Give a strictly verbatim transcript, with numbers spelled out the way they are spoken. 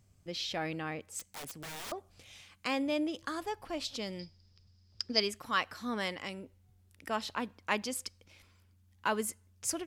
the show notes as well. And then the other question that is quite common, and gosh, I I just, I was sort of